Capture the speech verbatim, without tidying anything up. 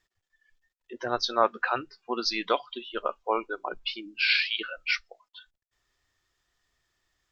International bekannt wurde sie jedoch durch ihre Erfolge im alpinen Skirennsport.